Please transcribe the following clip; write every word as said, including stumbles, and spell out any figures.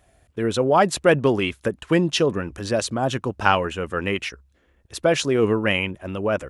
There is a widespread belief that twin children possess magical powers over nature, especially over rain and the weather.